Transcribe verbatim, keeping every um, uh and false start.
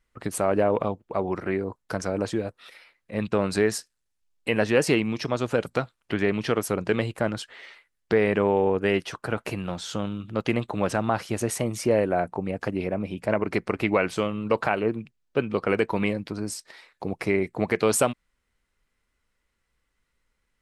porque estaba ya a- aburrido, cansado de la ciudad. Entonces, en la ciudad sí hay mucho más oferta, inclusive hay muchos restaurantes mexicanos, pero de hecho creo que no son, no tienen como esa magia, esa esencia de la comida callejera mexicana, porque, porque igual son locales, pues, locales de comida, entonces como que, como que todo está